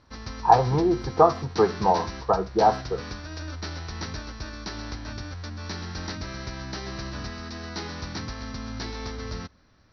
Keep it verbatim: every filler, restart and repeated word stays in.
I needed to concentrate more, cried Jasper.